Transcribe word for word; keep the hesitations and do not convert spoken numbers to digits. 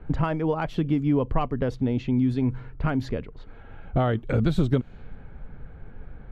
time, it will actually give you a proper destination using time schedules. All right, uh, this is going to